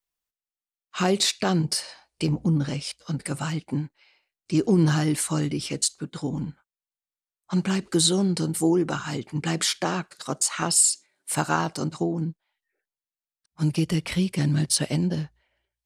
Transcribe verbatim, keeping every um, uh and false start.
Halt stand dem Unrecht und Gewalten, die unheilvoll dich jetzt bedrohen. Und bleib gesund und wohlbehalten, bleib stark trotz Hass, Verrat und Hohn. Und geht der Krieg einmal zu Ende,